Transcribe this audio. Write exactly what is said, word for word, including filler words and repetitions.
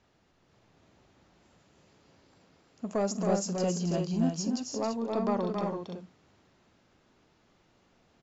ваз двадцать один одиннадцать плавают обороты